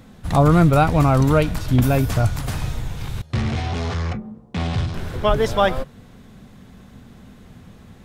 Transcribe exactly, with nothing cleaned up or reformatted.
I'll remember that when I rate you later. Right, this way.